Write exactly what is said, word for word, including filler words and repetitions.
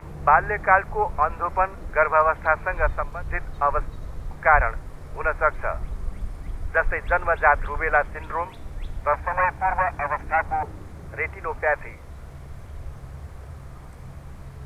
बाल्यकालको अन्धोपन गर्भावस्थासँग सम्बन्धित अवस्थाको कारण हुन सक्छ, जस्तै जन्मजात रुबेला सिन्ड्रोम र समयपूर्व अवस्थाको रेटिनोप्याथी।